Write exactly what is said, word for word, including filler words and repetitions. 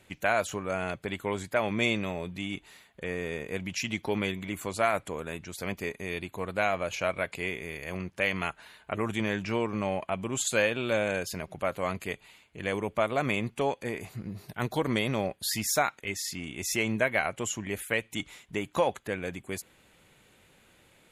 sulla pericolosità o meno di eh, erbicidi come il glifosato. Lei giustamente eh, ricordava, Sciarra, che eh, è un tema all'ordine del giorno a Bruxelles, eh, se ne è occupato anche l'Europarlamento, e ancor meno si sa e si, e si è indagato sugli effetti dei cocktail di questo